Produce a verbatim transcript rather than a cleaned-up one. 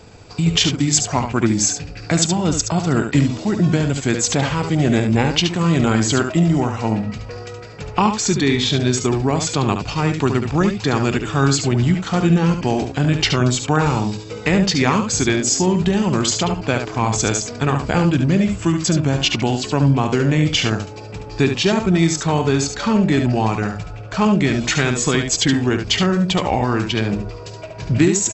Each of these properties, as well as other important benefits to having an Enagic ionizer in your home. Oxidation is the rust on a pipe or the breakdown that occurs when you cut an apple and it turns brown. Antioxidants slow down or stop that process and are found in many fruits and vegetables from Mother Nature. The Japanese call this Kangen water. Kangen translates to return to origin. This